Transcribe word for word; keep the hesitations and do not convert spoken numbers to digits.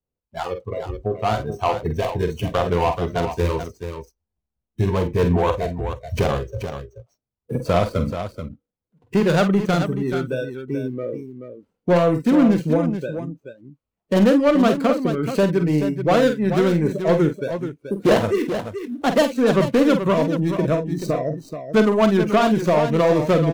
Now that's what I do full time, is help executives, chief revenue officers, head of sales, sales do LinkedIn more and more, generate generate It's awesome. It's awesome. Peter, how many times have you heard that theme of, well, I was doing this one thing, and then one of my customers said to me, why aren't you doing this other thing? Yeah, yeah. I actually have a bigger problem you can help me solve than the one you're trying to solve, and all of a sudden